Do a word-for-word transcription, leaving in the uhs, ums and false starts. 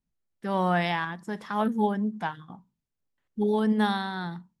对呀、所以他会昏倒，昏啊。